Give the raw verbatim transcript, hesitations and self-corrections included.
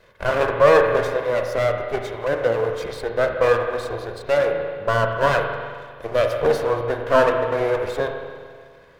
I heard a bird whistling outside the kitchen window, and she said that bird whistles its name, Mom White, and that whistle has been calling to me ever since.